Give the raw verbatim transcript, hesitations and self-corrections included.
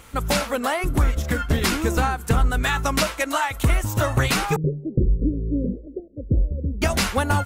A foreign language could be, cause I've done the math, I'm looking like history. Yo, when I